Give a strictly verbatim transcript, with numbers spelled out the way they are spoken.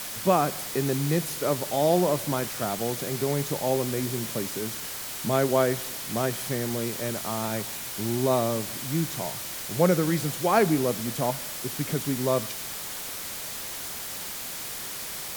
But in the midst of all of my travels and going to all amazing places, my wife, my family, and I love Utah. And one of the reasons why we love Utah is because we love